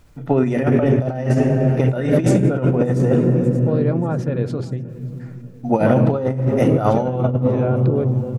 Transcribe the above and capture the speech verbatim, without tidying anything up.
Pudiera enfrentar a ese, que está difícil, pero puede ser. Podríamos hacer eso, sí. Bueno, pues estamos. Ya tuve